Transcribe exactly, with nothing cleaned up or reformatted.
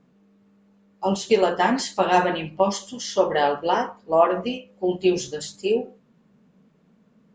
Els vilatans pagaven impostos sobre el blat, l'ordi, cultius d'estiu.